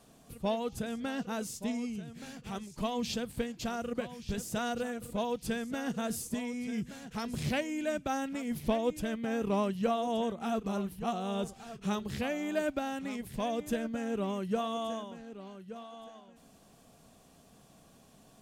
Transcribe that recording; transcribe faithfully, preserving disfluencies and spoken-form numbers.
فاطمه هستی هم کاشف کرب پسر فاطمه هستی هم خیل بنی فاطمه را یار ابوالفضل هم خیل بنی فاطمه را یار